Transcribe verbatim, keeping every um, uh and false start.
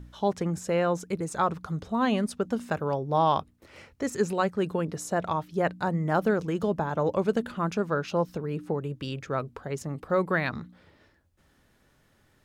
halting sales. It is out of compliance with the federal law. This is likely going to set off yet another legal battle over the controversial three forty B drug pricing program.